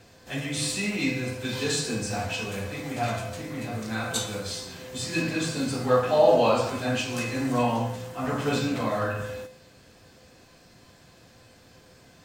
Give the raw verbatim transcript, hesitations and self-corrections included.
And you see the, the distance, actually. I think we have I think we have a map of this. You see the distance of where Paul was, potentially in Rome, under prison guard.